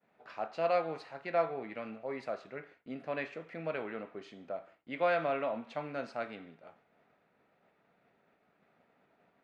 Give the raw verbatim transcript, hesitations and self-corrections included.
가짜라고 사기라고 이런 허위 사실을 인터넷 쇼핑몰에 올려놓고 있습니다. 이거야말로 엄청난 사기입니다.